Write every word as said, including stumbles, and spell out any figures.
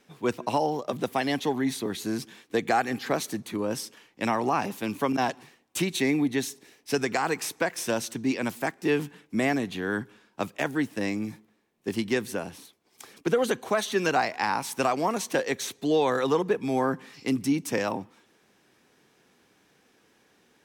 with all of the financial resources that God entrusted to us in our life. And from that teaching, we just said that God expects us to be an effective manager of everything that he gives us. But there was a question that I asked that I want us to explore a little bit more in detail.